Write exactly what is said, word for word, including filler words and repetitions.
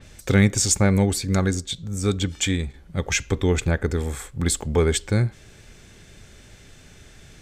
Страните с най-много сигнали за, за джебчии, ако ще пътуваш някъде в близко бъдеще.